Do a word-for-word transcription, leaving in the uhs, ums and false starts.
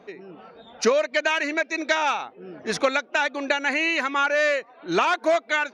चोर केदार हिम्मत इनका, इसको लगता है गुंडा नहीं, हमारे लाखों कर